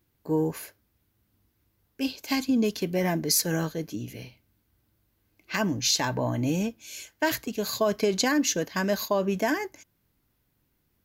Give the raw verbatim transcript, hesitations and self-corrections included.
گفت بهترینه که برم به سراغ دیوه. همون شبانه وقتی که خاطر جمع شد همه خوابیدن،